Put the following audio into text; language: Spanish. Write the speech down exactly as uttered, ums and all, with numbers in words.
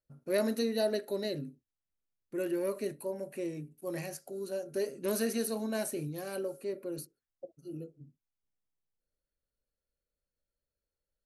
Obviamente yo ya hablé con él, pero yo veo que él como que con esa excusa, entonces, no sé si eso es una señal o qué, pero es posible.